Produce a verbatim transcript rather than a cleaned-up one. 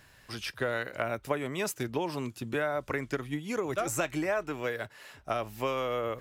твое место и должен тебя проинтервьюировать, да? заглядывая в